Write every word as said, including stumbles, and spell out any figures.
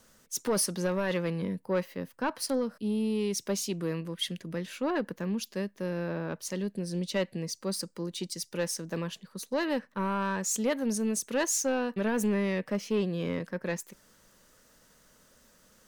способ заваривания кофе в капсулах. И спасибо им, в общем-то, большое, потому что это абсолютно замечательный способ получить эспрессо в домашних условиях. А следом за Неспрессо разные кофейни как раз-таки